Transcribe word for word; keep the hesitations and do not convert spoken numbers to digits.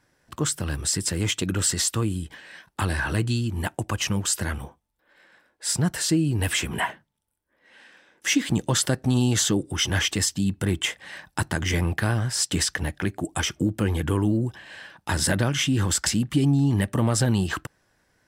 Nad kostelem sice ještě kdosi stojí, ale hledí na opačnou stranu. Snad si ji nevšimne. Všichni ostatní jsou už naštěstí pryč a tak ženka stiskne kliku až úplně dolů a za dalšího skřípění nepromazaných